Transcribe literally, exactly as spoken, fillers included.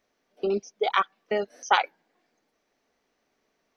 against the active site.